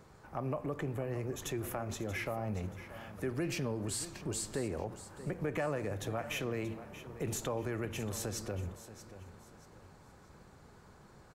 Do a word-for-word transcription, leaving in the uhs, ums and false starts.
I'm not looking for anything that's too fancy or shiny. The original was, was steel. Mick McGallagher to actually install the original system.